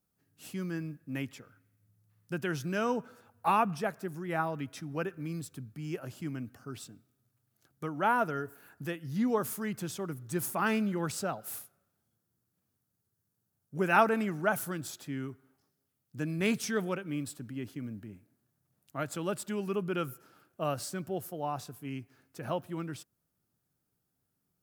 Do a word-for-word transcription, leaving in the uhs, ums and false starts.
human nature. That there's no objective reality to what it means to be a human person, but rather that you are free to sort of define yourself without any reference to the nature of what it means to be a human being. All right, so let's do a little bit of uh, simple philosophy to help you understand.